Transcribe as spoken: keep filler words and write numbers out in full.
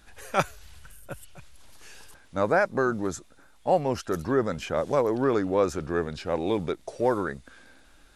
Now that bird was almost a driven shot. Well, it really was a driven shot, a little bit quartering.